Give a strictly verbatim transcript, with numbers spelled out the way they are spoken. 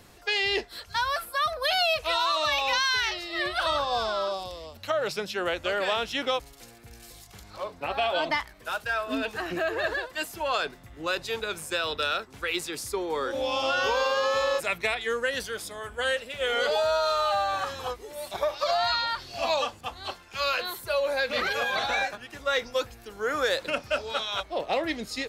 B. That was so weak. Oh, oh my gosh. Oh. Carter, since you're right there, okay. Why don't you go? Oh, not that one. Oh, that. Not that one. This one. Legend of Zelda, Razor Sword. Whoa. Whoa. I've got your Razor Sword right here. Whoa. Oh, oh, it's so heavy. You can like look through it. Whoa. Oh, I don't even see it